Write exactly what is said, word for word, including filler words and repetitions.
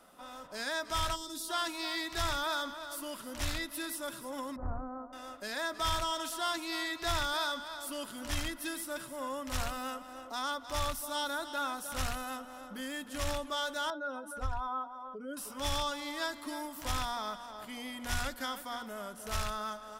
ای باران شهیدم سخنی تو سخونم، ای باران شهیدم سخنی تو سخونم. عباس سر دستم بی جو بدنسم، رسوایی کوفه خینه کفنسم.